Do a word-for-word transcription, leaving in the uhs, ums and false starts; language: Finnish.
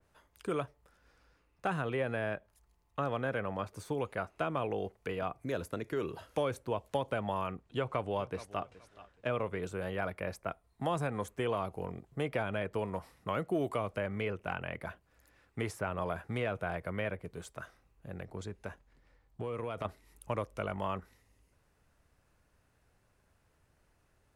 Kyllä. Tähän lienee aivan erinomaista sulkea tämä luuppi ja mielestäni kyllä poistua potemaan jokavuotista Euroviisujen jälkeistä masennustilaa, kun mikään ei tunnu noin kuukauteen miltään eikä missään ole mieltä eikä merkitystä ennen kuin sitten voi ruveta odottelemaan